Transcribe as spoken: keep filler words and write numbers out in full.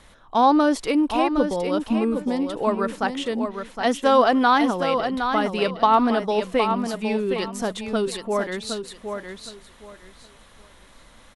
almost incapable, almost of, incapable movement of movement or reflection, or reflection as though annihilated, as though annihilated by the abominable, by the abominable things viewed things at such close quarters. Such close quarters.